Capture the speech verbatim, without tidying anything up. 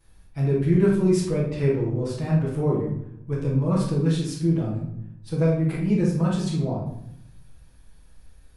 And a beautifully spread table will stand before you with the most delicious food on it, so that you can eat as much as you want.